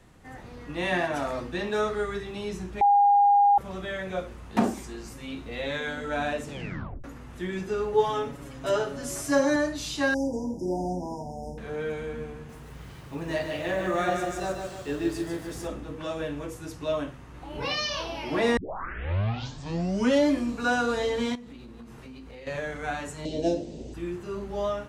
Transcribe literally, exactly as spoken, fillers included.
Now, bend over with your knees and pick a full of air and go, this is the air rising through the warmth of the sun shining down earth. And when that air rises up, it leaves room for something to blow in. What's this blowing? Wind. Wind. Wind blowing in beneath the air rising up through the warmth